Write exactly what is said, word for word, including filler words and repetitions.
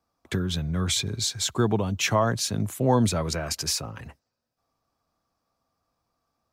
Doctors and nurses scribbled on charts and forms I was asked to sign.